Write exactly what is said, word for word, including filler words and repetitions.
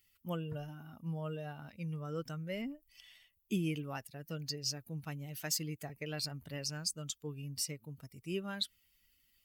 molt, molt innovador també, i l'altre doncs, és acompanyar i facilitar que les empreses doncs, puguin ser competitives,